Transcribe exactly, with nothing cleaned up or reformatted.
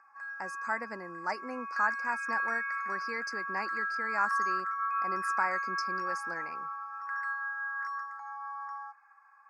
As part of an enlightening podcast network, we're here to ignite your curiosity and inspire continuous learning.